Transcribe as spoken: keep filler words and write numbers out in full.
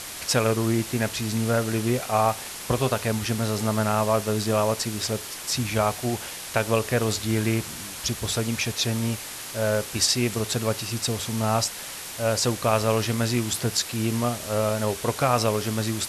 akcelerují ty nepříznivé vlivy a proto také můžeme zaznamenávat ve vzdělávacích výsledcích žáků tak velké rozdíly. Při posledním šetření P I S A v roce dva tisíce osmnáct se ukázalo, že mezi ústeckým, nebo prokázalo, že mezi